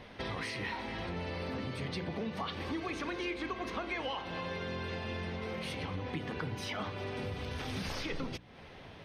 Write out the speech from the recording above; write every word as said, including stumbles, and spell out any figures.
老师，焚诀这部功法，你为什么一直都不传给我？只要能变得更强，一切都。